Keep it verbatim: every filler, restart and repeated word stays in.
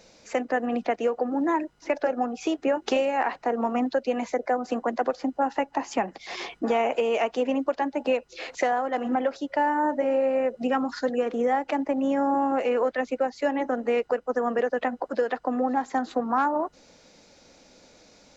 centro administrativo comunal, ¿cierto?, del municipio, que hasta el momento tiene cerca de un cincuenta por ciento de afectación. Ya, eh, aquí es bien importante que se ha dado la misma lógica de, digamos, solidaridad que han tenido eh, otras situaciones donde cuerpos de bomberos de otras, de otras comunas se han sumado